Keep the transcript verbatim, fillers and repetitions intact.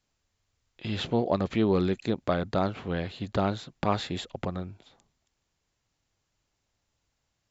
his moves on the field were likened by a dance where he danced past his opponents